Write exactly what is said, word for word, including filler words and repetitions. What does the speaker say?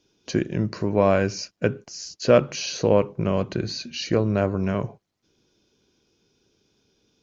to improvise at such short notice she'll never know.